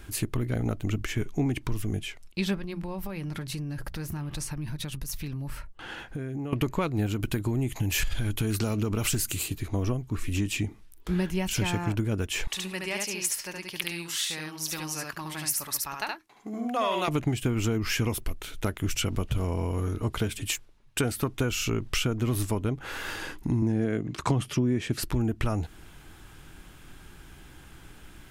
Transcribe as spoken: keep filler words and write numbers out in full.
Decyzje polegają na tym, żeby się umieć porozumieć. I żeby nie było wojen rodzinnych, które znamy czasami chociażby z filmów. No dokładnie, żeby tego uniknąć. To jest dla dobra wszystkich, i tych małżonków, i dzieci. Mediacja, trzeba się jakoś dogadać. Czyli mediacja jest wtedy, kiedy już się związek, małżeństwo rozpada? No, nawet myślę, że już się rozpadł. Tak już trzeba to określić. Często też przed rozwodem konstruuje się wspólny plan.